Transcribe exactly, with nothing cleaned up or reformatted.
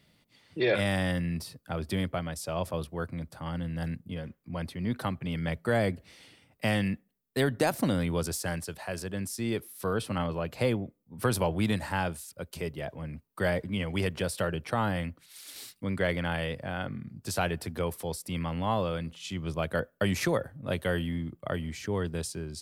Yeah. And I was doing it by myself. I was working a ton, and then, you know, went to a new company and met Greg. And there definitely was a sense of hesitancy at first when I was like, hey, first of all, we didn't have a kid yet when Greg, you know, we had just started trying when Greg and I um, decided to go full steam on Lalo. And she was like, are, are you sure? Like, are you, are you sure this is